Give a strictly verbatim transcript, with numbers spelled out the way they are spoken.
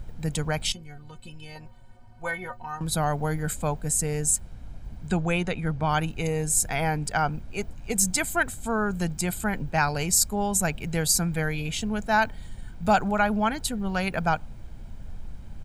the direction you're looking in, where your arms are, where your focus is, the way that your body is. And um, it it's different for the different ballet schools. Like there's some variation with that. But what I wanted to relate about